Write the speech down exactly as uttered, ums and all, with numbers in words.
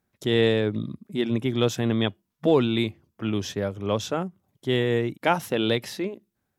Και η ελληνική γλώσσα είναι μια πολύ πλούσια γλώσσα και κάθε λέξη